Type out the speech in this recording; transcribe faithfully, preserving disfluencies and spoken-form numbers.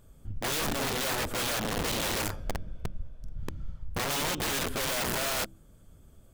بإذن الله فلا مضل له ومن يضلل فلا هادي